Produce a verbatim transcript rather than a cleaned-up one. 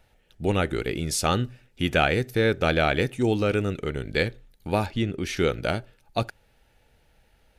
Buna göre insan, hidayet ve dalalet yollarının önünde, vahyin ışığında,